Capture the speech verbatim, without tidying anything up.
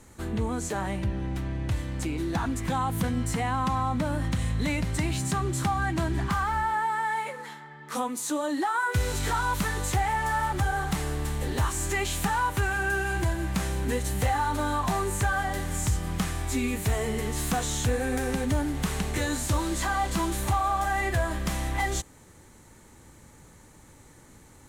nur sein. Die Landgrafentherme lädt dich zum Träumen ein. Komm zur Landgrafentherme, lass dich verwöhnen mit Wärme und Salz, die Welt verschönen. Gesundheit und Freude